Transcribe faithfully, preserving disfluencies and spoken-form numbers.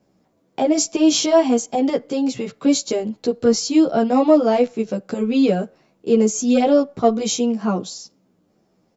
Anastasia has ended things with Christian to pursue a normal life with a career in a Seattle publishing house